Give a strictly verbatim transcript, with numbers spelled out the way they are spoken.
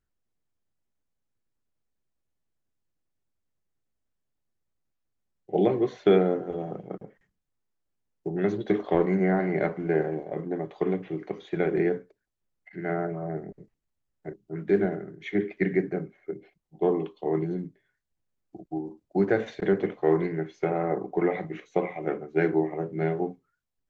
والله بص، آه، بمناسبة القوانين يعني قبل قبل ما أدخل لك في التفصيلة ديت. إحنا عندنا مشاكل كتير جدا في في موضوع القوانين و- وتفسيرات القوانين نفسها، وكل واحد بيفسرها على مزاجه وعلى دماغه.